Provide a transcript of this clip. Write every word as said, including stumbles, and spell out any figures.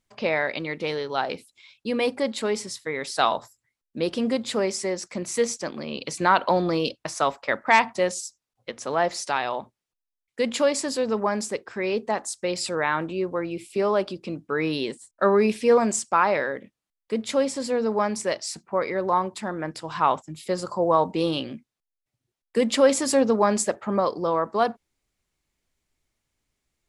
self-care in your daily life, you make good choices for yourself. Making good choices consistently is not only a self-care practice, it's a lifestyle. Good choices are the ones that create that space around you where you feel like you can breathe or where you feel inspired. Good choices are the ones that support your long-term mental health and physical well-being. Good choices are the ones that promote lower blood